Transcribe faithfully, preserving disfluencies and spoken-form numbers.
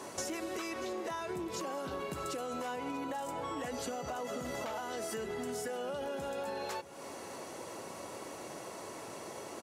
Chim tím đang chờ, chờ ngày nắng lên cho bao hương hoa rực rỡ.